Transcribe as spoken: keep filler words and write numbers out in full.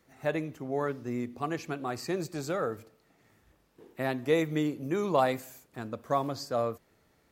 heading toward the punishment my sins deserved, and gave me new life and the promise of